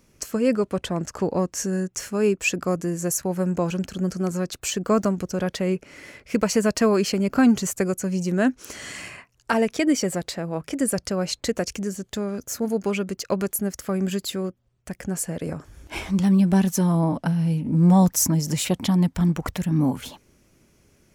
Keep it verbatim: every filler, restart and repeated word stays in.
twojego początku, od twojej przygody ze Słowem Bożym. Trudno to nazwać przygodą, bo to raczej chyba się zaczęło i się nie kończy z tego, co widzimy. Ale kiedy się zaczęło? Kiedy zaczęłaś czytać? Kiedy zaczęło Słowo Boże być obecne w twoim życiu tak na serio? Dla mnie bardzo e, mocno jest doświadczany Pan Bóg, który mówi.